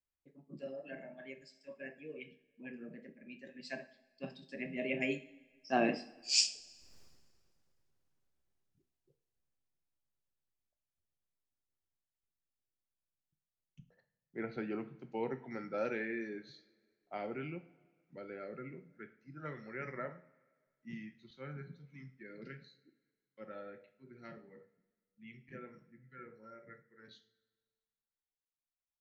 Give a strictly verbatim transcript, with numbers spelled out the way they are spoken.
de computador, la RAM variable del sistema operativo, y es, bueno, lo que te permite realizar todas tus tareas diarias ahí, ¿sabes? Mira, o sea, yo lo que te puedo recomendar es ábrelo, ¿vale? Ábrelo, retira la memoria RAM y tú sabes de estos limpiadores para equipos de hardware. Limpia la, limpia la memoria RAM con eso.